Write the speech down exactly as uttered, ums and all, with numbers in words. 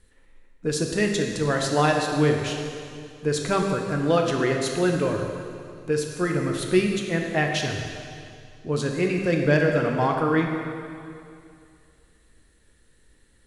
This attention to our slightest wish, this comfort and luxury and splendor, this freedom of speech and action, was it anything better than a mockery?